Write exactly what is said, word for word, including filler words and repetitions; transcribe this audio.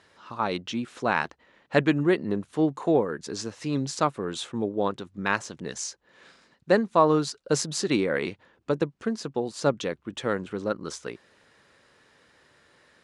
high G-flat, had been written in full chords as the theme suffers from a want of massiveness. Then follows a subsidiary, but the principal subject returns relentlessly.